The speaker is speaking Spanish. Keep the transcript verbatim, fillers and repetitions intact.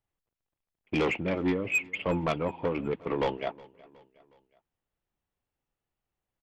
Los nervios son manojos de prolonga.